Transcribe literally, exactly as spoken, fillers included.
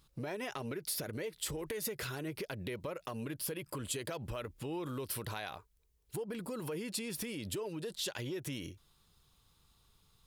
میں نے امرتسر میں ایک چھوٹے سے کھانے کے اڈے پر امرتسری کلچے کا بھرپور لطف اٹھایا۔ وہ بالکل وہی چیز تھی جو مجھے چاہیے تھی۔